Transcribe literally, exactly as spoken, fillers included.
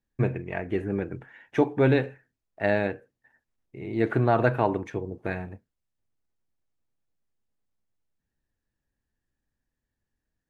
Gezemedim ya, gezemedim. Çok böyle, evet, yakınlarda kaldım çoğunlukla yani.